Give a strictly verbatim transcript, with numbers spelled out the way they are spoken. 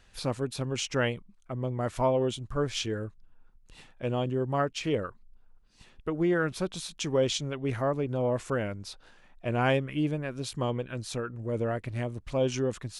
suffered some restraint among my followers in Perthshire, and on your march here. But we are in such a situation that we hardly know our friends, and I am even at this moment uncertain whether I can have the pleasure of